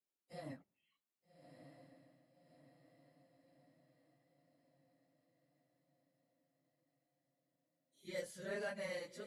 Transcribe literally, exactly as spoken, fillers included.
ええ、いえ、それがね、ちょっ